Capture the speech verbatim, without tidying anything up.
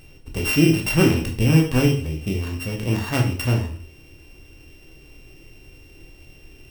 They seemed determined to bear bravely, he answered in a hearty tone.